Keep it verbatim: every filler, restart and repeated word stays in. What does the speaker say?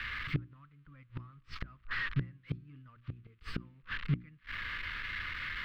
if you're not into advanced stuff, then you'll not need it. So you can